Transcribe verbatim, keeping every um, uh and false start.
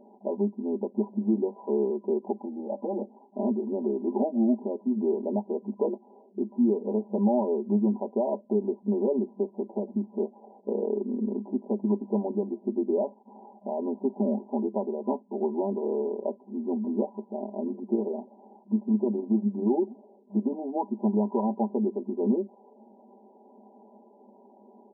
avec une voiture fusée de l'offre euh, proposée Apple, hein, devient le, le grand gourou créatif de la marque Apple. Et puis euh, récemment, euh, deuxième tracas, Paul Snowell, le chef créatif, euh, créatif officier mondial de C B D H, a annoncé son, son départ de l'agence pour rejoindre euh, Activision Blizzard, c'est un, un éditeur et un distributeur de jeux vidéo. C'est deux mouvements qui semblaient encore impensables il y a quelques années.